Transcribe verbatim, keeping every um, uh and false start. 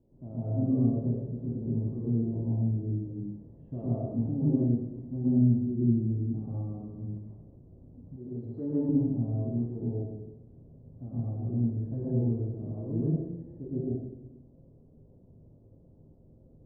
Uh, no effects have been accruing on the shark. And that's when, when the, um, the spring, uh, which will, uh, when the tail is uh, released, it will